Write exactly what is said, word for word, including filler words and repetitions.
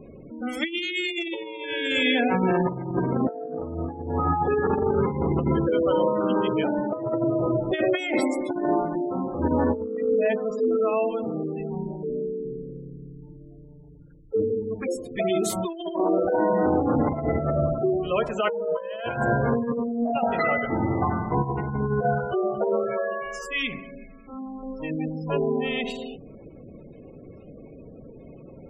Du bist bist du. Die Leute sagen, sie, sie wissen nicht.